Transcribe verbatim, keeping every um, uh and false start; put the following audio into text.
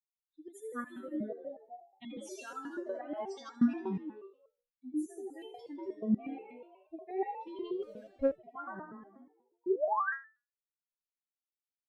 He was kind and good, and his strong mother had strong family, and so great tempted to marry, the very king would put the bottom on him.